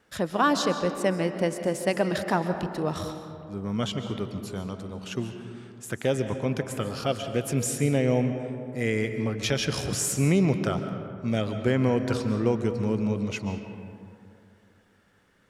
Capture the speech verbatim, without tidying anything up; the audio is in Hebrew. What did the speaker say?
חברה שבעצם תעשה גם מחקר ופיתוח. זה ממש נקודות מצוינות, וגם חשוב להסתכל על זה בקונטקסט הרחב, שבעצם סין היום אה, מרגישה שחוסמים אותה מהרבה מאוד טכנולוגיות מאוד מאוד משמעותיות.